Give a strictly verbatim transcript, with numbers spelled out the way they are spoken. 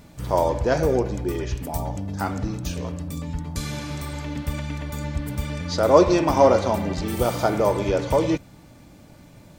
تا ده اردیبهشت ماه تمدید شد. سرای مهارت آموزی و خلاقیت‌های